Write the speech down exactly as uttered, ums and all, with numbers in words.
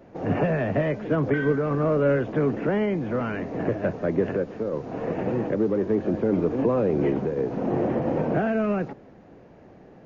Heck, some people don't know there are still trains running. I guess that's so. Everybody thinks in terms of flying these days. I don't like...